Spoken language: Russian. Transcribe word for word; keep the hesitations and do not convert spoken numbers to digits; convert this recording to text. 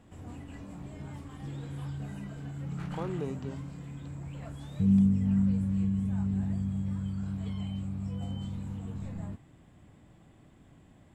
Коллеги.